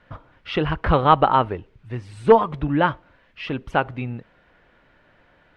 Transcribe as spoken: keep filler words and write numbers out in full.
של הכרה בעוול, וזו הגדולה של פסק דין